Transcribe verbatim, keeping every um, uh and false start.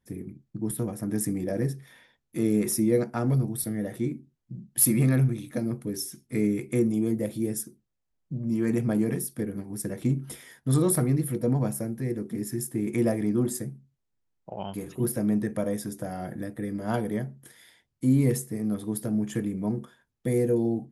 Sí, gustos bastante similares. Eh, si bien a ambos nos gustan el ají, si bien a los mexicanos, pues eh, el nivel de ají es niveles mayores, pero nos gusta el ají. Nosotros también disfrutamos bastante de lo que es este, el agridulce, Oh, que sí. justamente para eso está la crema agria. Y este, nos gusta mucho el limón, pero